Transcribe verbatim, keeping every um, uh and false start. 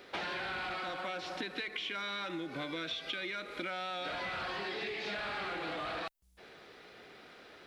तपस्तितिक्षानुभवश्च यत्र